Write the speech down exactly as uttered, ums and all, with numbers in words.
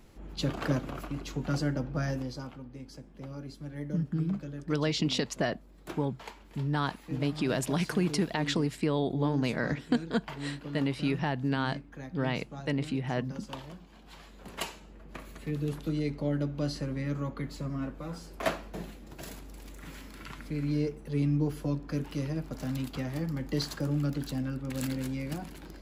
चक्कर, ये छोटा सा डब्बा है जैसा आप लोग देख सकते हैं, और इसमें रेड और green colour relationships that will not make you as likely to actually feel lonelier than if you had not right than if you had. फिर दोस्तों ये एक और डब्बा सर्वेयर रॉकेट्स है हमारे पास। फिर ये रेनबो फॉग करके है, पता नहीं क्या है, मैं टेस्ट करूंगा तो चैनल पे बने रहिएगा।